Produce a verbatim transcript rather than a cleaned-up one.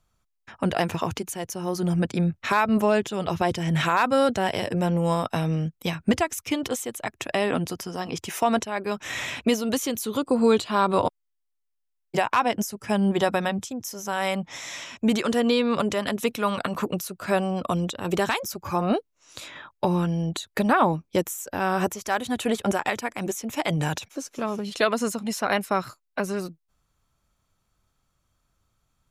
und einfach auch die Zeit zu Hause noch mit ihm haben wollte und auch weiterhin habe, da er immer nur ähm, ja, Mittagskind ist jetzt aktuell und sozusagen ich die Vormittage mir so ein bisschen zurückgeholt habe, um wieder arbeiten zu können, wieder bei meinem Team zu sein, mir die Unternehmen und deren Entwicklungen angucken zu können und äh, wieder reinzukommen. Und genau, jetzt äh, hat sich dadurch natürlich unser Alltag ein bisschen verändert. Das glaube ich. Ich glaube, es ist auch nicht so einfach. Also